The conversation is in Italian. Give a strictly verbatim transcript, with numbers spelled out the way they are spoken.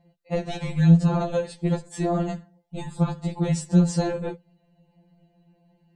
e dà libertà alla respirazione, infatti questo serve